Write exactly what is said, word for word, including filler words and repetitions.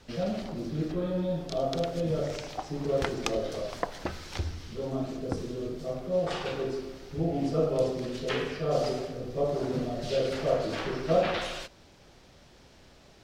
Vysvetľujeme, aká teraz situácia zváža. Domáčika si zrobiť ako, vôbec mogu zadvalstiť šádu, papuľu na ďalej spáči skúška.